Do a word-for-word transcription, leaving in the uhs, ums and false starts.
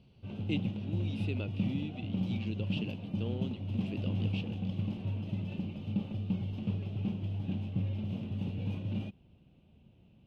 Et du coup, il fait ma pub, et il dit que je dors chez l'habitant, du coup, je vais dormir chez l'habitant.